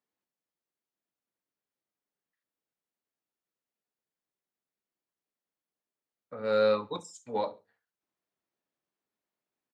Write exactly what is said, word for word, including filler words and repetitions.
آه، بص هو